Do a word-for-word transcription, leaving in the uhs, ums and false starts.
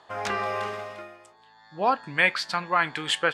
What makes Chandrayaan two special?